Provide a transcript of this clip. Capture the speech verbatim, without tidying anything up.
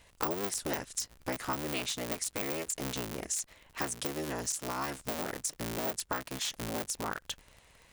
Only Swift, by combination of experience and genius, has given us live lords in Lord Sparkish and Lord Smart.